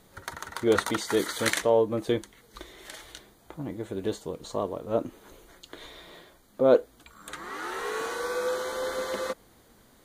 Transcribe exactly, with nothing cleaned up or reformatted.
U S B sticks to install them into. Probably not good for the disc to let it slide like that. But